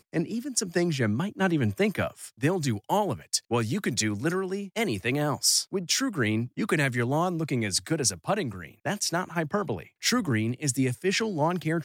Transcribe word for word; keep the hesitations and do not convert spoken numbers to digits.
and even some things you might not even think of. They'll do all of it, while you can do literally anything else. With TruGreen, you can have your lawn looking as good as a putting green. That's not hyperbole. TruGreen is the official lawn care